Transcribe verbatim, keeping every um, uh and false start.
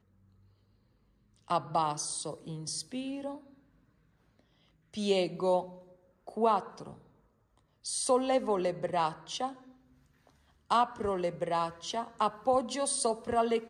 Abbasso, inspiro, piego quattro, sollevo le braccia, apro le braccia, appoggio sopra le